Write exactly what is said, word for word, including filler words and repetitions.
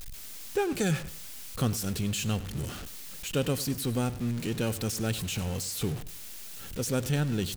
Danke. Konstantin schnaubt nur. Statt auf sie zu warten, geht er auf das Leichenschauhaus zu. Das Laternenlicht